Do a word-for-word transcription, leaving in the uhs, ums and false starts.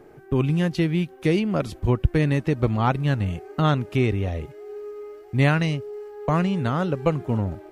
ਟੋਲੀਆਂ 'ਚ ਵੀ ਕਈ ਮਰਜ਼ ਫੁੱਟ ਪਏ ਨੇ ਤੇ ਬਿਮਾਰੀਆਂ ਨੇ ਆਣ ਘੇਰਿਆ ਏ। ਨਿਆਣੇ ਪਾਣੀ ਨਾ ਲੱਭਣ ਕੋਲੋਂ